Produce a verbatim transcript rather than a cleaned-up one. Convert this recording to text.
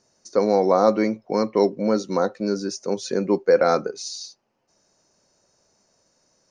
estão ao lado enquanto algumas máquinas estão sendo operadas.